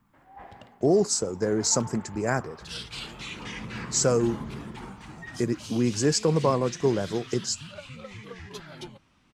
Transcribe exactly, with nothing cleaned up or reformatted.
Also, there is something to be added. So it, we exist on the biological level. It's